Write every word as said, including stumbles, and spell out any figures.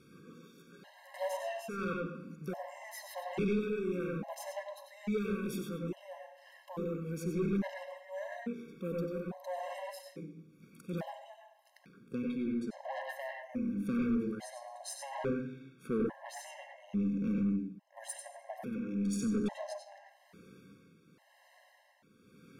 Thank you to family for and December.